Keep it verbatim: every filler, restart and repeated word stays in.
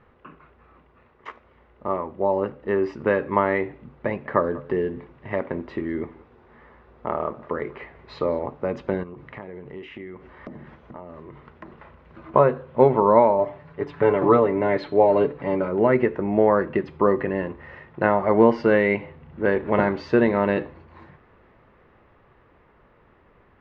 uh, wallet is that my bank card did happen to uh, break. So that's been kind of an issue. Um, but overall, it's been a really nice wallet, and I like it the more it gets broken in. Now, I will say that when I'm sitting on it,